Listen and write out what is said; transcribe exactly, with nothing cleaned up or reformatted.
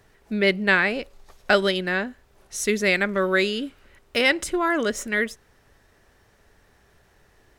Midnight, Alina, Susanna Marie, and to our listeners